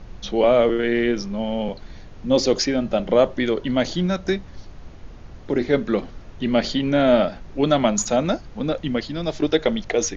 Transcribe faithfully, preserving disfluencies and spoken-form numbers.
suaves, no, no se oxidan tan rápido. Imagínate, por ejemplo, imagina una manzana, una, imagina una fruta kamikaze